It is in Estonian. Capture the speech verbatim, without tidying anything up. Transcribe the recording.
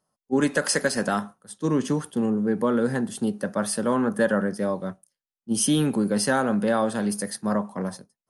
Uuritakse ka seda, kas Turus juhtunul võib olla ühendusniite Barcelona terroriteoga. Nii siin kui ka seal on peaosalisteks marokolased.